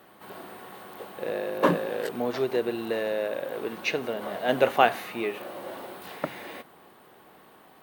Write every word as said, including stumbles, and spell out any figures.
موجودة بال بالchildren under five years.